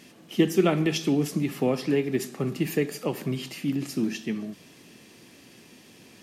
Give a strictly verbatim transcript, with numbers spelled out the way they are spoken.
Hierzulande stoßen die Vorschläge des Pontifex auf nicht viel Zustimmung.